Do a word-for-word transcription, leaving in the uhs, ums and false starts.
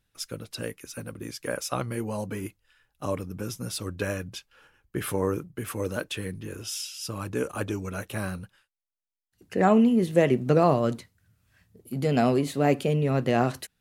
it's going to take is anybody's guess. I may well be out of the business or dead before before that changes. So I do I do what I can. Clowning is very broad. You know, it's like any other art.